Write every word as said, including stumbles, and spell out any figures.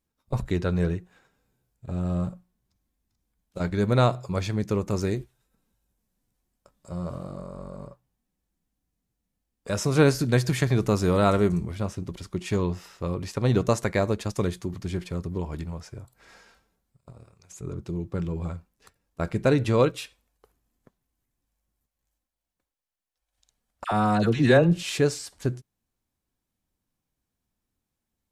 OK, Danieli. Uh, tak jdeme na, máže mi to dotazy. Uh, já samozřejmě nečtu, nečtu všechny dotazy, jo? Já nevím, možná jsem to přeskočil. Když tam není dotaz, tak já to často nečtu, protože včera to bylo hodinu asi. Jo? Dnes by to bylo úplně dlouhé. Tak je tady George. A dobrý den, šest před